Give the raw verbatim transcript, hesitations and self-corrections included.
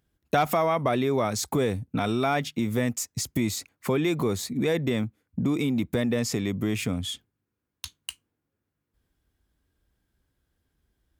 Tafawa Balewa Square na large event space for Lagos where dem do independence celebrations.